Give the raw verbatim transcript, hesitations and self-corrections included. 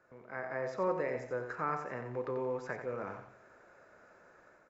I, I saw there is the cars and motorcycle lah.